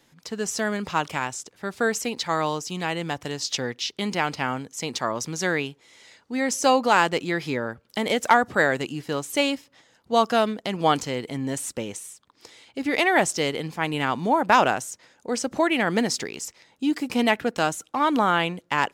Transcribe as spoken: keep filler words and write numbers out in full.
to the Sermon Podcast for First Saint Charles United Methodist Church in downtown Saint Charles, Missouri. We are so glad that you're here, and it's our prayer that you feel safe, welcome, and wanted in this space. If you're interested in finding out more about us or supporting our ministries, you can connect with us online at